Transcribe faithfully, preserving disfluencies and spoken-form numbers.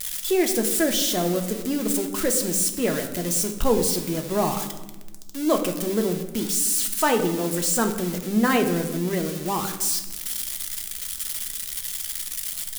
Here's the first show of the beautiful Christmas spirit that is supposed to be abroad. Look at the little beasts fighting over something that neither of them really wants.